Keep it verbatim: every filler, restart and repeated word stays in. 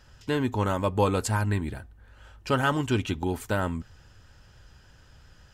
نمیکنن و بالاتر نمیرن، چون همونطوری که گفتم